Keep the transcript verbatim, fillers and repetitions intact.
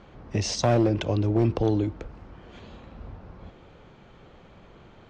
is silent on the Whimple loop.